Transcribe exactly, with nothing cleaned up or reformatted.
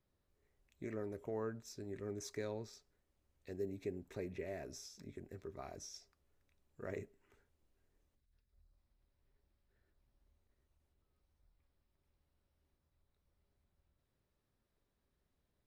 You learn the chords and you learn the skills, and then you can play jazz. You can improvise, right?